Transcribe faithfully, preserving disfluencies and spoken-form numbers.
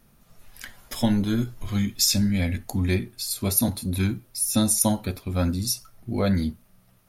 trente-deux rue Samuel Goulet, soixante-deux, cinq cent quatre-vingt-dix, Oignies